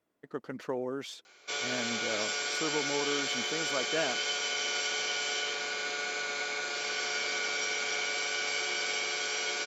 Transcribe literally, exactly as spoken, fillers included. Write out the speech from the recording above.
microcontrollers and uh, servo motors and things like that.